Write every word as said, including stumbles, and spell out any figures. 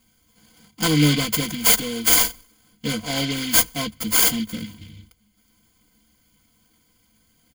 I don't know about taking skills. They're always up to something.